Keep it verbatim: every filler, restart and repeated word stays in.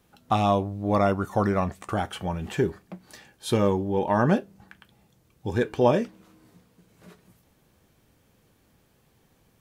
uh, what I recorded on tracks one and two. So we'll arm it, we'll hit play.